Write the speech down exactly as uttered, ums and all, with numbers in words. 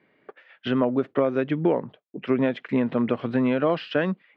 że mogły wprowadzać w błąd, utrudniać klientom dochodzenie roszczeń